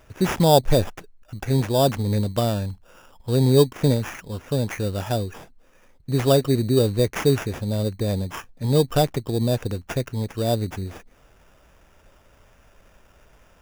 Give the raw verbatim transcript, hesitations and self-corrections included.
If this small pest obtains lodgment in a barn, or in the oak finish or furniture of a house, it is likely to do a vexatious amount of damage, and no practical method of checking its ravages